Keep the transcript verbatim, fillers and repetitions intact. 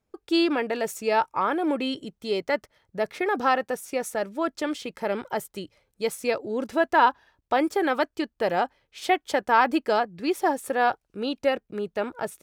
इडुक्की-मण्डलस्य आनमुडी इत्येतत् दक्षिणभारतस्य सर्वोच्चं शिखरम् अस्ति, यस्य ऊर्ध्वता पञ्चनवत्युत्तरषट्शताधिकद्विसहस्र मीटर् मितम् अस्ति।